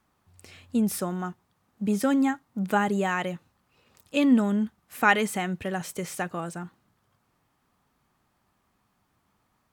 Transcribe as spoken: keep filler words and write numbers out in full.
Insomma, bisogna variare e non fare sempre la stessa cosa.